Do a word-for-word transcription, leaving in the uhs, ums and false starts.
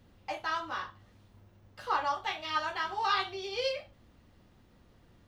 ไอ้ตั้มอ่ะขอน้องแต่งงานแล้วนะเมื่อวานนี้